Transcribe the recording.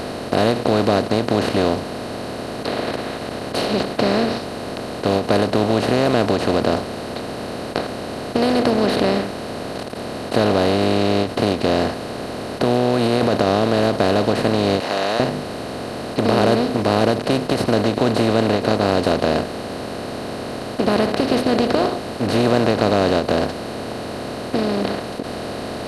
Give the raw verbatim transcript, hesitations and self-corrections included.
अरे कोई बात नहीं, पूछ लियो। ठीक है। तो पहले तू पूछ रही है मैं पूछूं, बता। नहीं नहीं तू पूछ ले। चल भाई ठीक है। तो ये बता, मेरा पहला क्वेश्चन ये है कि भारत भारत की किस नदी को जीवन रेखा कहा जाता है? भारत की किस नदी को जीवन रेखा कहा जाता है?